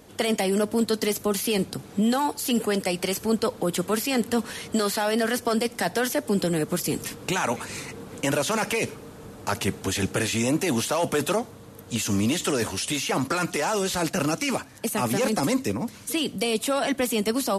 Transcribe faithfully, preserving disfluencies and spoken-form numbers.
treinta y uno punto tres por ciento, no cincuenta y tres punto ocho por ciento, no sabe, no responde catorce punto nueve por ciento. Claro, ¿en razón a qué? A que pues el presidente Gustavo Petro y su ministro de Justicia han planteado esa alternativa abiertamente, ¿no? Sí, de hecho el presidente Gustavo